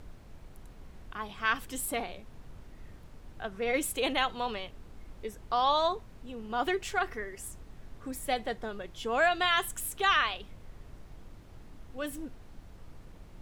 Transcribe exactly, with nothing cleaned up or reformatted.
I have to say, a very standout moment is all you mother truckers who said that the Majora Mask Sky was